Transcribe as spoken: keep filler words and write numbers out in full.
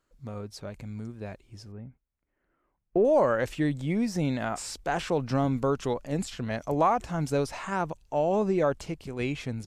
mode so I can move that easily. Or if you're using a special drum virtual instrument, a lot of times those have all the articulations